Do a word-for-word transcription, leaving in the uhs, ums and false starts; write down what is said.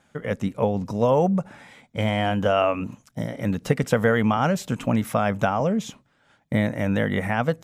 at the Old Globe, and um, and the tickets are very modest. They're twenty-five dollars, and, and there you have it.